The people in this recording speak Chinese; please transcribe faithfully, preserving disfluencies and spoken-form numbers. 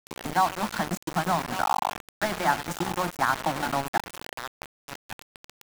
你知道，我就很喜欢那种你知道被两个星座夹攻的那种感觉。